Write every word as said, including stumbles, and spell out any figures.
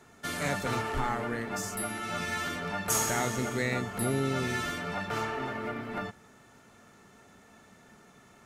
Anthony Pirates, Thousand Grand Goon.